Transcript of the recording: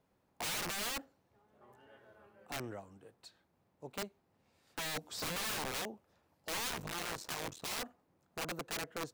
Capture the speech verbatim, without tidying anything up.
or the unrounded. Okay. So, similarly, all Wheeler sounds are, what are the characteristics?